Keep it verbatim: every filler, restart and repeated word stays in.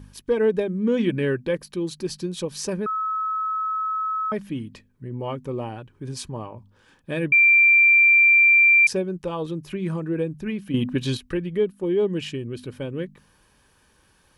It's better than millionaire Dexter's distance of seven feet, remarked the lad with a smile. And it seven thousand three hundred three feet, which is pretty good for your machine, Mister Fenwick.